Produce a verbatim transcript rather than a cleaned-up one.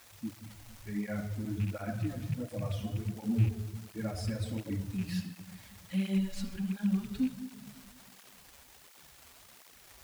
tem a curiosidade de falar sobre como ter acesso ao livro. Isso. É sobre um garoto